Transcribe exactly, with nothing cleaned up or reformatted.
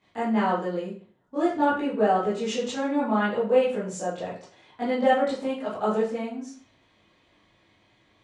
And now, Lily, will it not be well that you should turn your mind away from the subject, and endeavour to think of other things?